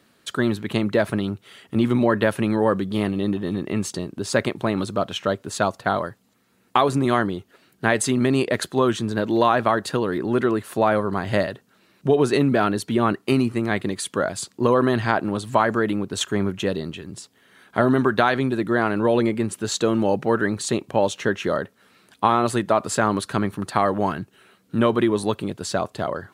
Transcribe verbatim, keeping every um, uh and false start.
Screams became deafening. An even more deafening roar began and ended in an instant. The second plane was about to strike the south tower. I was in the Army, and I had seen many explosions and had live artillery literally fly over my head. What was inbound is beyond anything I can express. Lower Manhattan was vibrating with the scream of jet engines. I remember diving to the ground and rolling against the stone wall bordering Saint Paul's churchyard. I honestly thought the sound was coming from Tower one. Nobody was looking at the south tower.